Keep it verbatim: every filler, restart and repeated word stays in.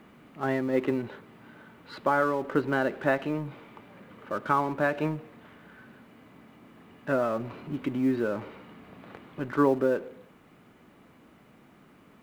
I am making spiral prismatic packing for column packing. Uh, you could use a, a drill bit